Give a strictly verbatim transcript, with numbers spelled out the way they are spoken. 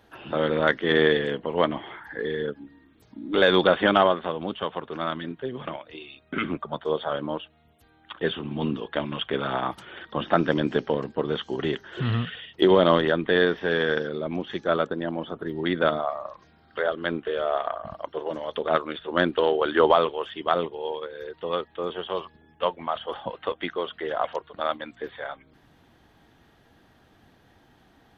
La verdad que, pues bueno, eh, la educación ha avanzado mucho, afortunadamente, y bueno, y como todos sabemos, es un mundo que aún nos queda constantemente por, por descubrir. Uh-huh. Y bueno, y antes eh, la música la teníamos atribuida realmente a, pues bueno, a tocar un instrumento, o el yo valgo si valgo, eh, todo, todos esos dogmas o, o tópicos que afortunadamente se han